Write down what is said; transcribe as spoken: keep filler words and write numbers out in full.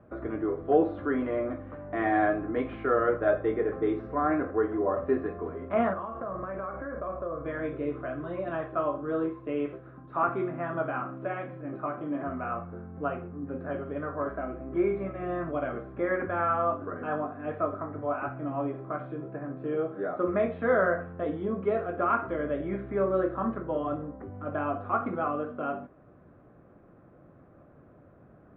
I was going to do a full screening and make sure that they get a baseline of where you are physically. And also, my doctor is also very gay friendly, and I felt really safe talking to him about sex and talking to him about like the type of intercourse I was engaging in, what I was scared about. Right. I want, I felt comfortable asking all these questions to him too. Yeah. So make sure that you get a doctor that you feel really comfortable in, about talking about all this stuff.